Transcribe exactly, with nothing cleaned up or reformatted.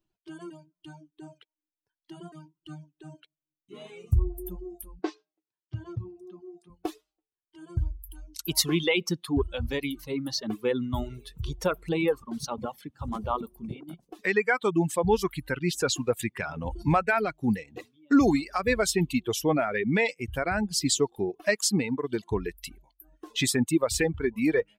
It's related to a very famous and well-known guitar player from South Africa, Madala Kunene. È legato ad un famoso chitarrista sudafricano, Madala Kunene. Lui aveva sentito suonare me e Tarang Sissoko, ex membro del collettivo. Ci sentiva sempre dire